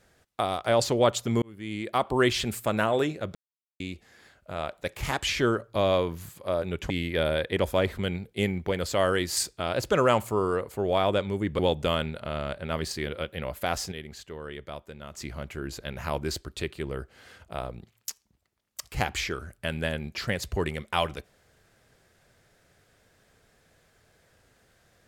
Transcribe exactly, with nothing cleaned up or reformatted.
Uh, I also watched the movie Operation Finale, about the, uh, the capture of uh, notorious uh, Adolf Eichmann in Buenos Aires. Uh, it's been around for for a while, that movie, but well done, uh, and obviously a, a, you know a fascinating story about the Nazi hunters and how this particular um, capture and then transporting him out of the